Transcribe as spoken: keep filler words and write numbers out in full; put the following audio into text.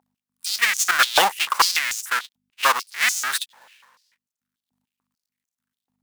even given the bulky clothing that was used,